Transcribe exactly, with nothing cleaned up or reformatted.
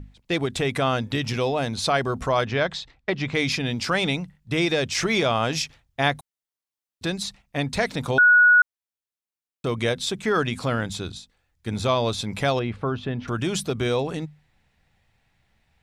They would take on digital and cyber projects, education and training, data triage, acquisitions, and technical. Also get security clearances. Gonzalez and Kelly first introduced the bill in